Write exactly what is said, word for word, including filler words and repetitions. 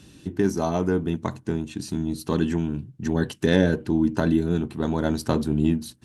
bem pesada, bem impactante, assim, história de um, de um arquiteto italiano que vai morar nos Estados Unidos.